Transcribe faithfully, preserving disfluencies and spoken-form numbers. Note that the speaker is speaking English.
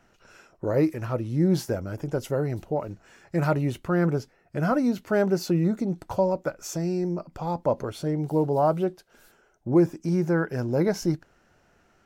right? And how to use them. And I think that's very important. And how to use parameters. And how to use parameters so you can call up that same pop-up or same global object with either a legacy